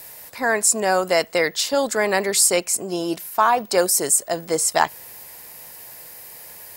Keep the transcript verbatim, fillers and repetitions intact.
Parents know that their children under six need five doses of this vaccine.